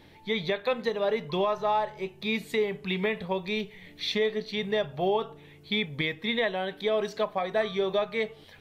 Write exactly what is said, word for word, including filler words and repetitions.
ये यकम जनवरी दो हज़ार इक्कीस से इम्प्लीमेंट होगी। शेख रशीद ने बहुत ही बेहतरीन ऐलान किया और इसका फ़ायदा ये होगा कि